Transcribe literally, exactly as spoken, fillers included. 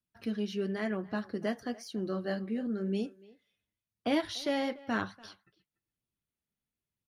régional en parc d'attractions d'envergure nommé Hershey Park.